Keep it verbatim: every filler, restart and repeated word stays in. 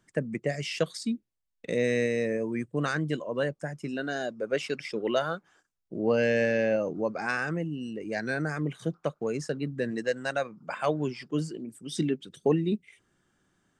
المكتب بتاعي الشخصي، آه، ويكون عندي القضايا بتاعتي اللي انا بباشر شغلها، و... وابقى عامل، يعني انا عامل خطة كويسة جدا لده، ان انا بحوش جزء من الفلوس اللي بتدخل لي